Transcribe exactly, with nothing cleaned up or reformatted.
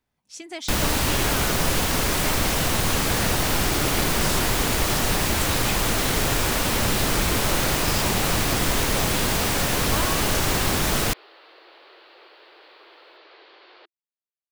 现在是冬天